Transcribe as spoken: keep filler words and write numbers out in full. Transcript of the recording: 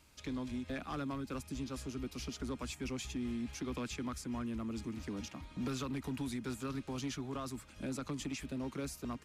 nogi, ale mamy teraz tydzień czasu, żeby troszeczkę złapać świeżości i przygotować się maksymalnie na mecz z Górnikiem Łęczna. Bez żadnej kontuzji, bez żadnych poważniejszych urazów zakończyliśmy ten okres. Na